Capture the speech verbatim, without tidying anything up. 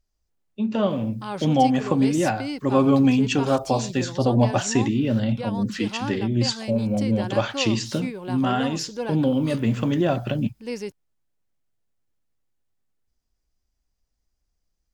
Então, o Ajouter nome é que le familiar. respect parle toutes les Provavelmente eu já posso parties ter de escutado nos alguma engagements parceria, né? Algum feat garantira la deles com pérennité algum d'un outro accord artista, sur la relance mas de o nome é l'accord. bem familiar para mim. Les